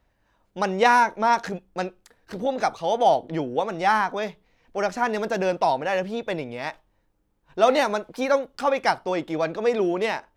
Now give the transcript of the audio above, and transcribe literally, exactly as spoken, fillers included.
มันยากมากคือมันคือพุ่มกับเขาก็บอกอยู่ว่ามันยากเว้ยโปรดักชันเนี้ยมันจะเดินต่อไม่ได้แล้วพี่เป็นอย่างเงี้ยแล้วเนี่ยมันพี่ต้องเข้าไปกักตัวอีกกี่วันก็ไม่รู้เนี่ย